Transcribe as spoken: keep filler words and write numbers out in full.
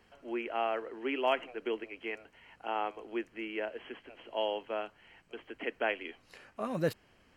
We are relighting the building again um, with the uh, assistance of uh, Mister Ted Baillieu. Oh, that's